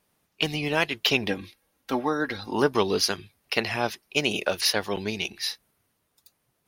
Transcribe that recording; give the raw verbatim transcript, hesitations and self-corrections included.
In the United Kingdom, the word "liberalism" can have any of several meanings.